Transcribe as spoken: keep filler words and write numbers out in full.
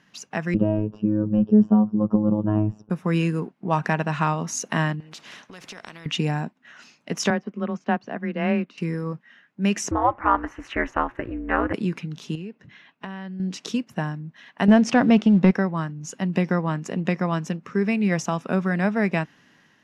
every day to make yourself look a little nice before you walk out of the house and lift your energy up. It starts with little steps every day to make small promises to yourself that you know that you can keep and keep them. And then start making bigger ones and bigger ones and bigger ones and proving to yourself over and over again